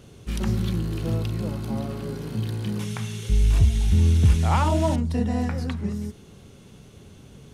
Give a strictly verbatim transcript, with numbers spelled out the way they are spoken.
I wanted everything.